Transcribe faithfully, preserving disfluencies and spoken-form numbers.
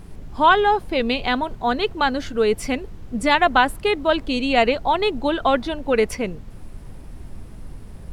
Hall of ফেমে এমন অনেক মানুষ রয়েছেন, যাঁরা বাস্কেটবল কেরিয়ারে অনেক গোল অর্জন করেছেন।